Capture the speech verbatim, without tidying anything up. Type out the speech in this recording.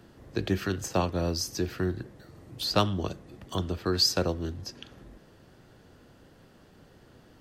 The different sagas differ somewhat on the first settlement.